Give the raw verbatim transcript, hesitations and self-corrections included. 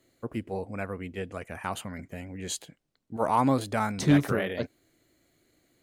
for people whenever we did like a housewarming thing. We just we're almost done Two decorating. For,